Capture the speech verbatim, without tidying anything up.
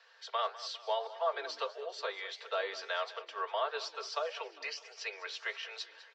months, while the Prime Minister also used today's announcement to remind us the social distancing restrictions